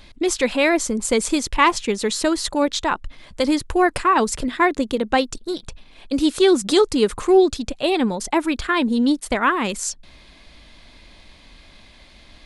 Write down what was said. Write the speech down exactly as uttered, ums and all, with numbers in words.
Mister Harrison says his pastures are so scorched up that his poor cows can hardly get a bite to eat, and he feels guilty of cruelty to animals every time he meets their eyes.